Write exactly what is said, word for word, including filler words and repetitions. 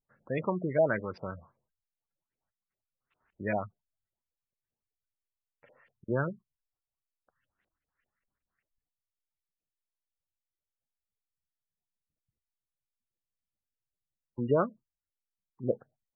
Está bien complicada la cosa. Ya, ya, ya.